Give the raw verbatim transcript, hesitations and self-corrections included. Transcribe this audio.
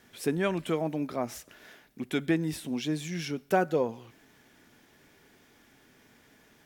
Seigneur, nous te rendons grâce, nous te bénissons. Jésus, je t'adore.